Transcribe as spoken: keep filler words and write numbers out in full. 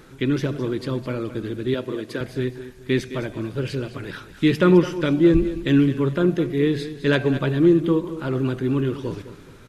que no se ha aprovechado para lo que debería aprovecharse, que es para conocerse la pareja. Y estamos también en lo importante que es el acompañamiento a los matrimonios jóvenes.